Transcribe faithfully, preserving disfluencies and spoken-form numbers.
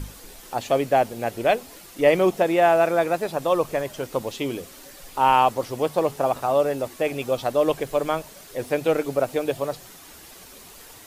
a su hábitat natural. Y ahí me gustaría darle las gracias a todos los que han hecho esto posible. A, por supuesto, a los trabajadores, los técnicos, a todos los que forman el Centro de Recuperación de Fauna